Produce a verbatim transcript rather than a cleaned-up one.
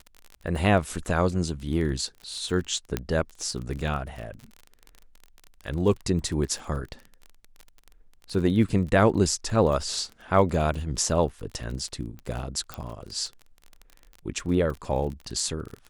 and have for thousands of years searched the depths of the Godhead and looked into its heart, so that you can doubtless tell us how God himself attends to God's cause, which we are called to serve.